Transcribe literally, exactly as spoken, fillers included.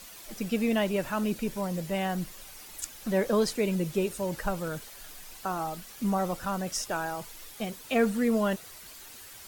to give you an idea of how many people are in the band, they're illustrating the gatefold cover, uh, Marvel Comics style, and everyone